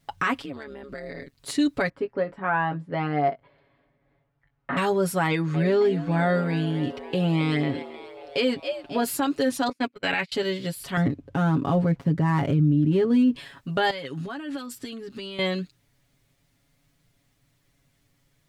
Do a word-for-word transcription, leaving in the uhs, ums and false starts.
I can remember two particular times that I was like really worried, and it, it was something so simple that I should have just turned um, over to God immediately. But one of those things being